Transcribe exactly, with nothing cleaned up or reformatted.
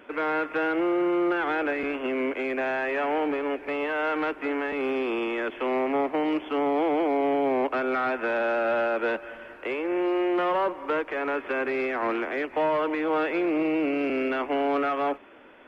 بَعَثَنَّ عَلَيْهِمْ إِلَى يَوْمِ الْقِيَامَةِ مَنْ يَسُومُهُمْ سُوءَ الْعَذَابِ إِنَّ رَبَّكَ لَسَرِيعُ الْعِقَابِ وَإِنَّهُ لَغَفُورٌ